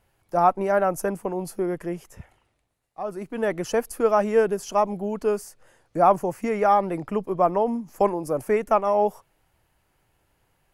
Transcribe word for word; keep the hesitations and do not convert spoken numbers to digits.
Da hat nie einer einen Cent von uns für gekriegt. Also ich bin der Geschäftsführer hier des Schrabbengutes. Wir haben vor vier Jahren den Club übernommen, von unseren Vätern auch.